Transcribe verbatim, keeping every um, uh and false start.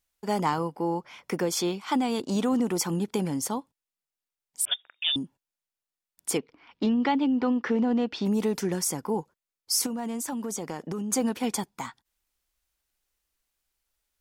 가 나오고 그것이 하나의 이론으로 정립되면서 즉 인간 행동 근원의 비밀을 둘러싸고 수많은 선구자가 논쟁을 펼쳤다.